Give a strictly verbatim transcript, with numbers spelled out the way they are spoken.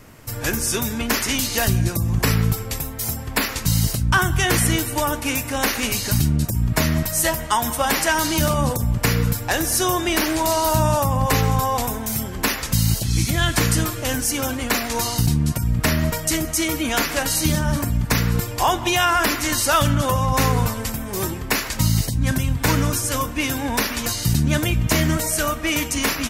Nsumintijayo Anke sifwa kika kika Se anfatamio Nsumi wo Yantitu ensioni wo Tintini akasia Obianti sauno Nyami unu sobi ubia Nyami tenu sobi tibi